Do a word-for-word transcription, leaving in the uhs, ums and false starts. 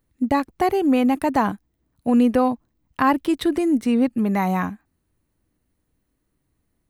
ᱰᱟᱠᱛᱚᱨᱮ ᱢᱮᱱ ᱟᱠᱟᱫᱟ ᱩᱱᱤ ᱫᱚ ᱟᱨ ᱠᱤᱪᱷᱩ ᱫᱤᱱ ᱡᱤᱣᱮᱫ ᱢᱮᱱᱟᱭᱟ ᱾